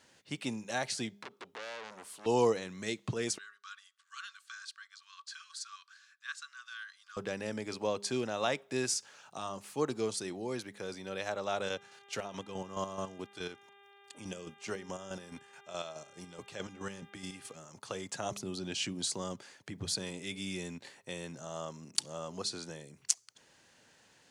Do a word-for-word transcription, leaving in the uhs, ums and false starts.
he can actually put the ball on the floor and make plays for everybody running the fast break as well too. So that's another, you know, dynamic as well too. And I like this um, for the Golden State Warriors because, you know, they had a lot of drama going on with the, you know, Draymond and, uh, you know, Kevin Durant beef. Um, Klay Thompson was in a shooting slump. People saying Iggy and, and um, um, what's his name?